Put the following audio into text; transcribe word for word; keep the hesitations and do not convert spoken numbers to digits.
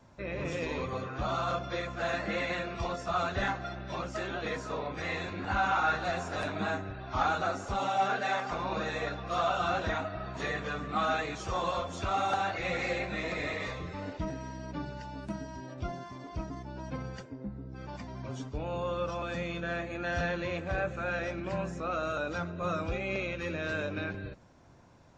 الرب فإنه صالح مرسل غيثه من أعلى سماء على الصالح والطالع جبنا يشوف شائني اشكر إلهنا لها فإنه صالح طويل الأنام